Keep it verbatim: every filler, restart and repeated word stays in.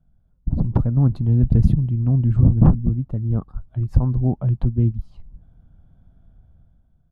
Son prénom est une adaptation du nom du joueur de football italien Alessandro Altobelli.